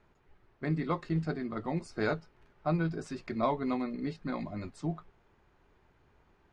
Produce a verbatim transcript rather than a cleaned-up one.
Wenn die Lok hinter den Waggons fährt, handelt es sich genau genommen nicht mehr um einen Zug.